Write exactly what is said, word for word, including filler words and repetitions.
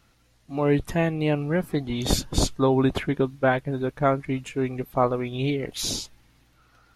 Mauritanian refugees slowly trickled back into the country during the following years.